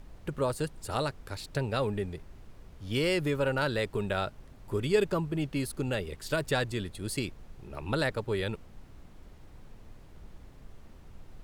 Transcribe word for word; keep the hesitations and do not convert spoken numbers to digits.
Process చాలా కష్టంగా ఉండింది. ఏ వివరణ లేకుండా కొరియర్ కంపెనీ తీసుకున్న ఎక్స్ట్రా ఛార్జీలు చూసి నమ్మలేకపోయాను.